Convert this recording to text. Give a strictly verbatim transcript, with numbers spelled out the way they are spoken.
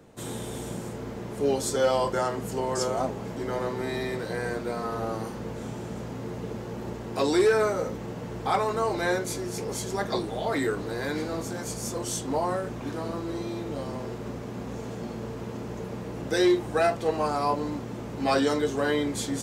Full Sail down in Florida. Like. You know what I mean? And uh, Aaliyah, I don't know, man. She's she's like a lawyer, man. You know what I'm saying? She's so smart. You know what I mean? Um, they rapped on my album. My Youngest Reign, she's